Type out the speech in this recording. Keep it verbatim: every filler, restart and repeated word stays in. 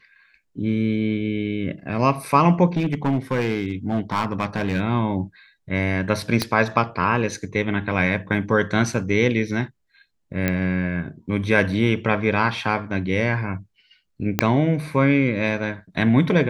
E ela fala um pouquinho de como foi montado o batalhão, é, das principais batalhas que teve naquela época, a importância deles, né, é, no dia a dia para virar a chave da guerra. Então foi, é, é muito legal.